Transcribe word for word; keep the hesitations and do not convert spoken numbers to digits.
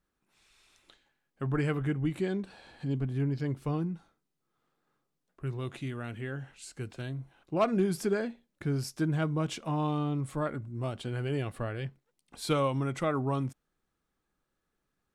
Everybody have a good weekend? Anybody do anything fun? Pretty low key around here. It's a good thing. A lot of news today because didn't have much on Friday. Much. I didn't have any on Friday. So I'm going to try to run